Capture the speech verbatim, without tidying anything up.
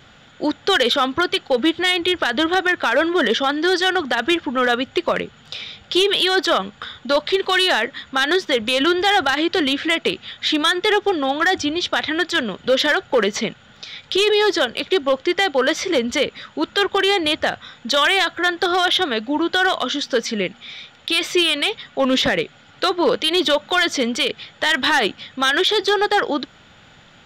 উত্তরে সম্প্রতি Covid nineteen প্রাদুর্ভাবের কারণ বলে সন্দেহজনক দাবির পুনরাবৃত্তি করে। কিম ইও জং দক্ষিণ কোরিয়ার মানুষদের বেলুন দ্বারা বাহিত লিফলেটে সীমান্তের ওপর নোংরা জিনিস পাঠানোর জন্য দোষারোপ করেছেন। কিম ইও জন একটি বক্তৃতায় বলেছিলেন যে উত্তর কোরিয়ার নেতা জ্বরে আক্রান্ত হওয়ার সময় গুরুতর অসুস্থ ছিলেন কেসিএনএ অনুসারে। তবুও তিনি যোগ করেছেন যে তার ভাই মানুষের জন্য তার